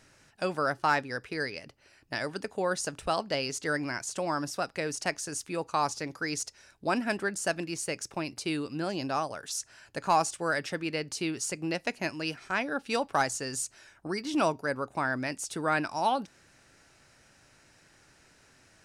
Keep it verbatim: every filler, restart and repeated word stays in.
over a five-year period. Now, over the course of twelve days during that storm, SWEPCO's Texas fuel cost increased one hundred seventy-six point two million dollars. The costs were attributed to significantly higher fuel prices, regional grid requirements to run all